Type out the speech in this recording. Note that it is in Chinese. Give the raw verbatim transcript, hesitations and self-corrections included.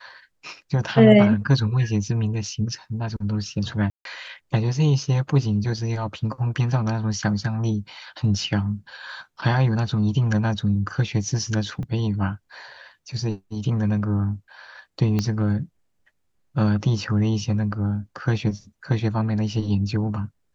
就他们把对，各种未解之谜的形成那种都写出来，感觉这一些不仅就是要凭空编造的那种想象力很强，还要有那种一定的那种科学知识的储备吧，就是一定的那个对于这个呃地球的一些那个科学科学方面的一些研究吧。